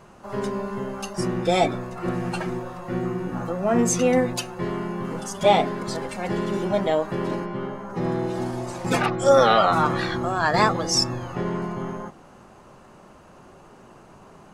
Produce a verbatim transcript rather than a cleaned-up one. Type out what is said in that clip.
It's dead. Another one's here. It's dead. Looks like I tried to get through the window. Ugh! Oh, that was